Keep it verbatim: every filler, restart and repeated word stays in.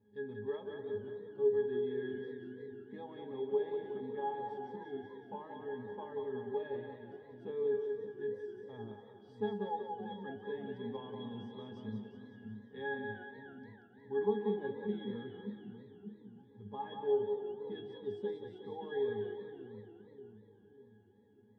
in the brotherhood over the years, going away from God's truth farther and farther away. So it's, it's uh, several different things involved in this lesson. And we're looking at Peter. The Bible gives the same story of